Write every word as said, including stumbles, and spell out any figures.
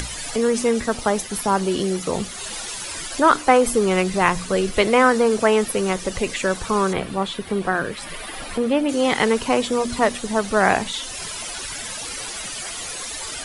and resumed her place beside the easel. Not facing it exactly, but now and then glancing at the picture upon it while she conversed, and giving it an occasional touch with her brush.